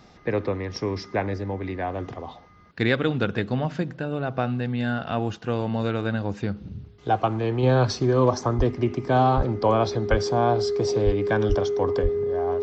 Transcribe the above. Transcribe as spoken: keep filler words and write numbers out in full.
pero también sus planes de movilidad al trabajo. Quería preguntarte, ¿cómo ha afectado la pandemia a vuestro modelo de negocio? La pandemia ha sido bastante crítica en todas las empresas que se dedican al transporte.